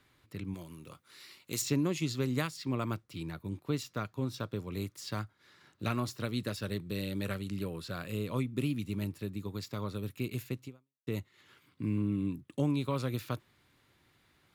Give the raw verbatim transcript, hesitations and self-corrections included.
del mondo. E se noi ci svegliassimo la mattina con questa consapevolezza, la nostra vita sarebbe meravigliosa. E ho i brividi mentre dico questa cosa, perché effettivamente mh, ogni cosa che fa